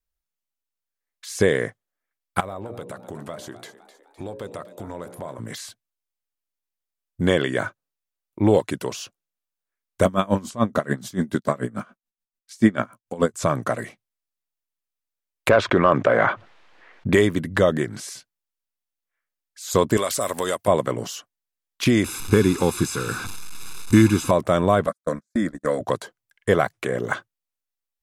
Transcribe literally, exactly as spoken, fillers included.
C. Älä lopeta kun väsyt. Lopeta kun olet valmis. neljä. Luokitus. Tämä on sankarin syntytarina. Sinä olet sankari. Käskynantaja. David Goggins. Sotilasarvo ja palvelus. Chief Petty Officer. Yhdysvaltain laivaton siilijoukot eläkkeellä.